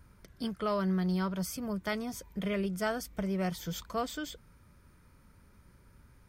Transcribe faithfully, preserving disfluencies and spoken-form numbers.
Inclouen maniobres simultànies realitzades per diversos cossos